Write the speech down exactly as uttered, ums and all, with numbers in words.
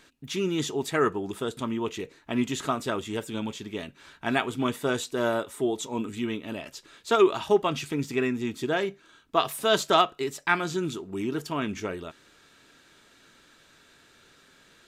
genius or terrible the first time you watch it, and you just can't tell, so you have to go and watch it again. And that was my first uh, thoughts on viewing Annette. So, a whole bunch of things to get into today, but first up, it's Amazon's Wheel of Time trailer.